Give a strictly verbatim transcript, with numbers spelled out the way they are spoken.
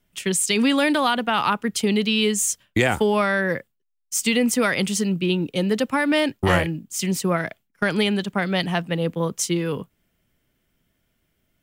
Interesting. We learned a lot about opportunities yeah. for students who are interested in being in the department, right. and students who are currently in the department have been able to